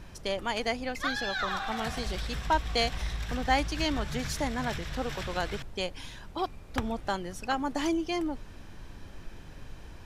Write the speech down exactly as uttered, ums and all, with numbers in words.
して、まあ、枝広選手がこの中村選手を引っ張ってこのだいいちゲームをじゅういちたいななで取ることができておっと思ったんですが、まあ、だいにゲーム